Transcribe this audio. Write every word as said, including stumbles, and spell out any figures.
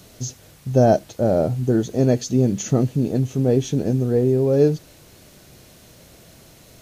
that uh, there's N X D and trunking information in the radio waves.